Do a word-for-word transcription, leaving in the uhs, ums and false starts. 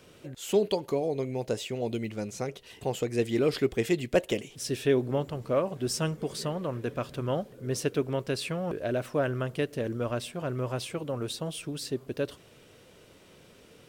sont encore en augmentation en deux mille vingt-cinq. François-Xavier Loche, le préfet du Pas-de-Calais. Ces faits augmentent encore de cinq pour cent dans le département, mais cette augmentation, à la fois elle m'inquiète et elle me rassure. Elle me rassure dans le sens où c'est peut-être